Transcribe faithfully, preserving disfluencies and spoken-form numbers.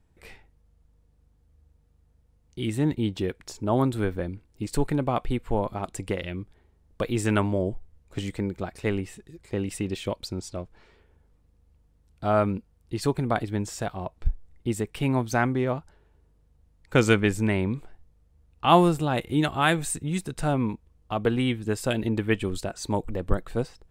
He's in Egypt. No one's with him. He's talking about people out to get him, but he's in a mall because you can like clearly clearly see the shops and stuff. Um, he's talking about he's been set up. He's a king of Zambia because of his name. I was like, you know, I've used the term. I believe there's certain individuals that smoke their breakfast.